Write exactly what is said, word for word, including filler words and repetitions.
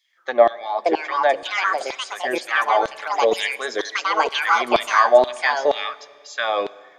The narwhal to drill neck lizard. So here's the narwhal with the drill neck lizard. I need my narwhal to cancel out. So